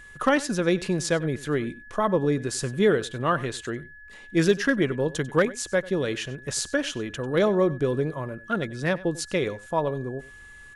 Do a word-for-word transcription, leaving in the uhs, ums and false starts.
The crisis of eighteen seventy-three, probably the severest in our history, is attributable to great speculation, especially to railroad building on an unexampled scale following the war.